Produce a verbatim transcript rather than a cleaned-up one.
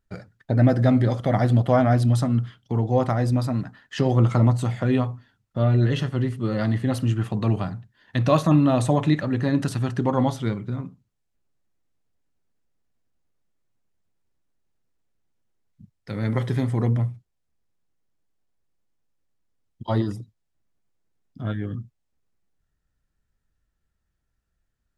خدمات جنبي اكتر، عايز مطاعم، عايز مثلا خروجات، عايز مثلا شغل، خدمات صحيه. فالعيشه في الريف يعني في ناس مش بيفضلوها يعني. انت اصلا سبق ليك قبل كده ان انت سافرت بره مصر قبل كده؟ تمام، رحت فين في اوروبا؟ كويس. ايوه.